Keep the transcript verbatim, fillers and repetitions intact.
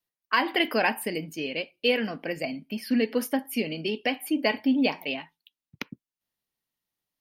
Altre corazze leggere erano presenti sulle postazioni dei pezzi d'artigliaria.